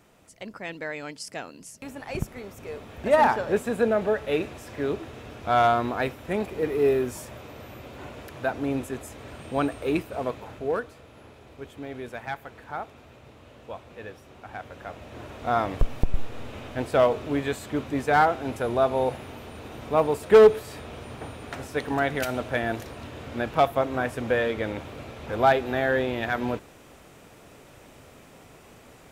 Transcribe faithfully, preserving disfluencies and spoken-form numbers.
and cranberry orange scones. Use an ice cream scoop. Yeah, this is a number eight scoop. Um, I think it is, that means it's one eighth of a quart, which maybe is a half a cup. Well, it is a half a cup. Um, and so we just scoop these out into level, level scoops and stick them right here on the pan. And they puff up nice and big, and they're light and airy, and you have them with